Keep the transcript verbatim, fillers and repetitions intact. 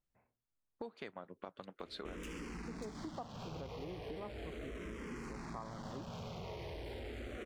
Por que, mano, o Papa não pode ser o Ed? Porque se o Papa for brasileiro, pelas coisas que estão falando aí,